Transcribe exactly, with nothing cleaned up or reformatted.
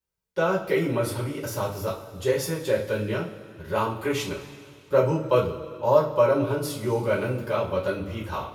تا کئی مذہبی اساتذہ جیسے چیتنیا، رام کرشن، پربھو پد اور پرمہنس یوگانند کا وطن بھی تھا۔